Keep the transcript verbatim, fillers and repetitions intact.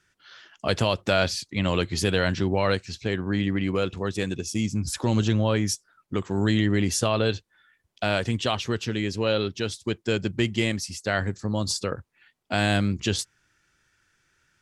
I thought that, you know, like you said there, Andrew Warwick has played really, really well towards the end of the season, scrummaging wise, looked really, really solid. Uh, I think Josh Richardley as well, just with the the big games he started for Munster, um, just